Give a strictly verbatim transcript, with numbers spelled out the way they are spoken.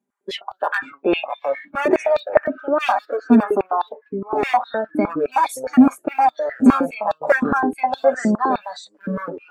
職があって、私が行った時は、まだその、後半戦、ラストの前線の後半戦の部分が、